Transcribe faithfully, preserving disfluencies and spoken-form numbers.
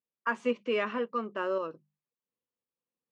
Asistías al contador.